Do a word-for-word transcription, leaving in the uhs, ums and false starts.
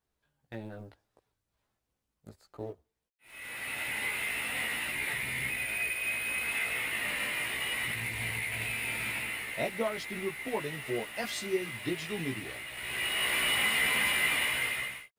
and it's cool. Ed Garsten reporting for F C A Digital Media.